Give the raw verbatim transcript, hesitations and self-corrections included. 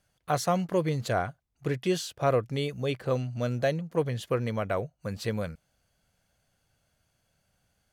Assam प्रभिन्सआ British भारतनि मैखोम मोन दाइन प्रभिन्सफोरनि मादाव मोनसेमोन।